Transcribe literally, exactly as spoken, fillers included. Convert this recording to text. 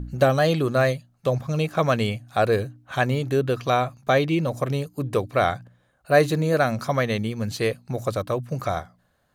दानाय-लुनाय, दंफांनि खामानि आरो हानि दो-दोख्ला बायदि नखरनि उद्यगफ्रा रायजोनि रां खामायनायनि मोनसे मख'जाथाव फुंखा।